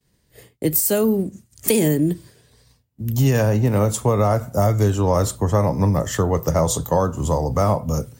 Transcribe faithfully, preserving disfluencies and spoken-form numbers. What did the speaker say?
It's so thin. Yeah, you know, it's what I, I visualized. Of course, I don't, I'm not sure what the House of Cards was all about, but